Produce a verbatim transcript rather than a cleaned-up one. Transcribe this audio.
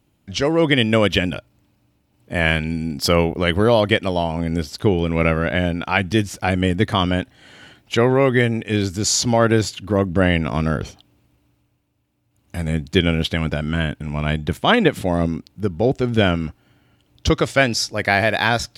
Joe Rogan and No Agenda. And so, like, we're all getting along, and this is cool and whatever. And I did, I made the comment, Joe Rogan is the smartest grug brain on earth. And they didn't understand what that meant. And when I defined it for them, the both of them took offense. Like, I had asked